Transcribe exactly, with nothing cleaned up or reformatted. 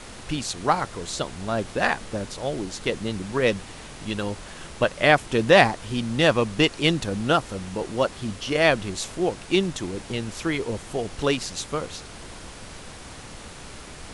piece of rock or something like that. That's always getting into bread, you know. But after that, he never bit into nothing but what he jabbed his fork into it in three or four places first.